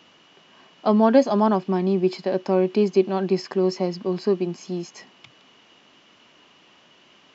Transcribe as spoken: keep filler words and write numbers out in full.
a modest amount of money which the authorities did not disclose has also been seized